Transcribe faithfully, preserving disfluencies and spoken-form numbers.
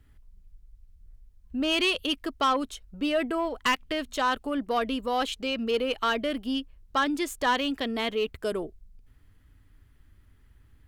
मेरे इक pouch Beardo active charcoal body wash दे मेरे आर्डर गी पंज स्टारें कन्नै रेट करो